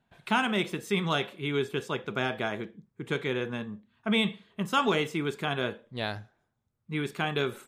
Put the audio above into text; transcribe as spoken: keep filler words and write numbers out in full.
It kind of makes it seem like he was just like the bad guy who who took it, and then I mean, in some ways, he was kind of yeah, he was kind of